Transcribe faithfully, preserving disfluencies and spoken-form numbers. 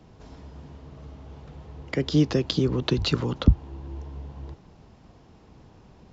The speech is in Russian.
какие такие вот эти вот